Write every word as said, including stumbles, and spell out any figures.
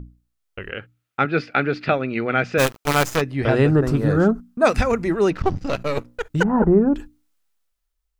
Okay. I'm just I'm just telling you when I said when I said you had the in the T V is, room. No, that would be really cool though. Yeah, dude.